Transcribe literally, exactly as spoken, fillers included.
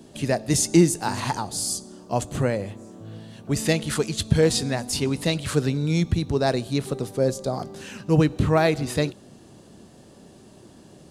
Thank you that this is a house of prayer. We thank you for each person that's here. We thank you for the new people that are here for the first time. Lord, we pray to thank you